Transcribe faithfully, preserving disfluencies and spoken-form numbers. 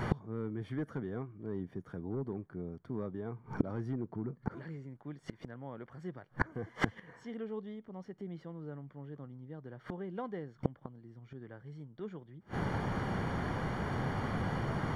Euh, mais je vais très bien, il fait très beau, donc euh, tout va bien, la résine coule. La résine coule, c'est finalement euh, le principal. Cyril, aujourd'hui, pendant cette émission, nous allons plonger dans l'univers de la forêt landaise, comprendre les enjeux de la résine d'aujourd'hui.